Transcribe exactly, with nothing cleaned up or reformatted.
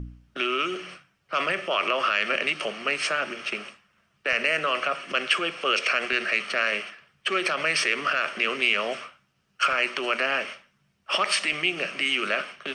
หรือทำให้ปอดเราหายไหมอันนี้ผมไม่ทราบจริงๆแต่แน่นอนครับมันช่วยเปิดทางเดินหายใจช่วยทำให้เสมหะเหนียวเหนียวคลายตัวได้ฮอตสติมมิ่งอ่ะดีอยู่แล้วคือ